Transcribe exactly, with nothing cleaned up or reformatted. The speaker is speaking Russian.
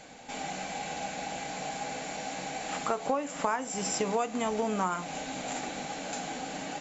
в какой фазе сегодня луна